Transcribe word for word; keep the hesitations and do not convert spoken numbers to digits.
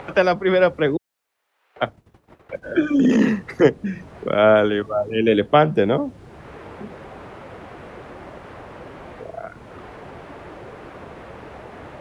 Esta es la primera pregunta. Vale, vale. El elefante, ¿no?